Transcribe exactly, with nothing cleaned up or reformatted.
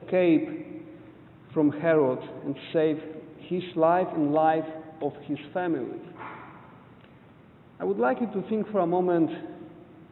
escape from Herod and save his life and life of his family. I would like you to think for a moment